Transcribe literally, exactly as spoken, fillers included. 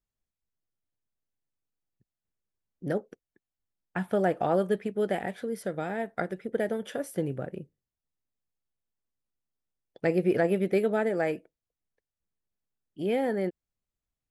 Nope. I feel like all of the people that actually survive are the people that don't trust anybody. Like if you like if you think about it, like yeah, and then